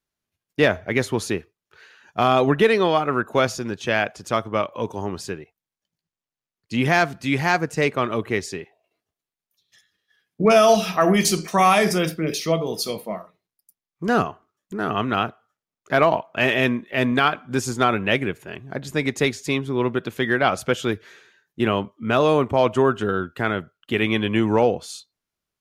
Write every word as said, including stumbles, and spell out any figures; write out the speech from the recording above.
Yeah, I guess we'll see. Uh, we're getting a lot of requests in the chat to talk about Oklahoma City. Do you have do you have a take on O K C? Well, are we surprised that it's been a struggle so far? No, no, I'm not at all. And, and and not this is not a negative thing. I just think it takes teams a little bit to figure it out, especially, you know, Melo and Paul George are kind of getting into new roles.